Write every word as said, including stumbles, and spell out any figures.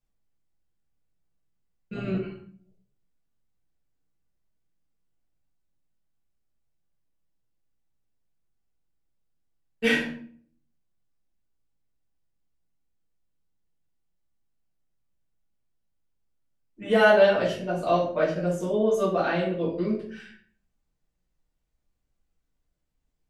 Mhm. Ja, ne, ich finde das auch, boah, ich finde das so, so beeindruckend.